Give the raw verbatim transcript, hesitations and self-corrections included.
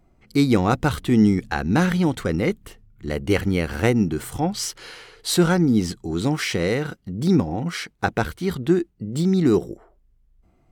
ayant appartenu à Marie-Antoinette, la dernière reine de France, sera mise aux enchères dimanche à partir de dix mille euros.